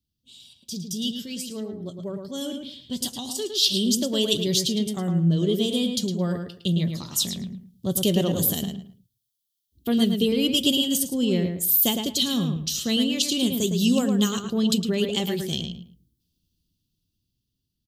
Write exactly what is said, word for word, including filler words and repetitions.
to decrease your workload, but to also change the way that your students are motivated to work in your classroom. Let's give it a listen. From the very beginning of the school year, set the tone. Train your students that you are not going to grade everything.